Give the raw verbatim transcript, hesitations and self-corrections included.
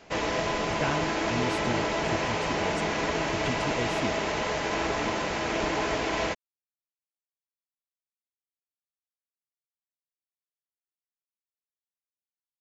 dann musst du für P T A sein, für P T A vier.